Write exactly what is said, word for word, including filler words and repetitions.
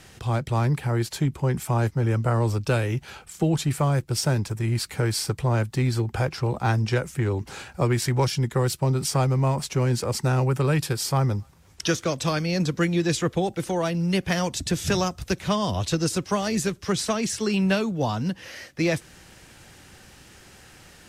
Pipeline carries two point five million barrels a day, forty-five percent of the East Coast supply of diesel, petrol and jet fuel. L B C Washington correspondent Simon Marks joins us now with the latest. Simon. Just got time, Ian, to bring you this report before I nip out to fill up the car. To the surprise of precisely no one, the F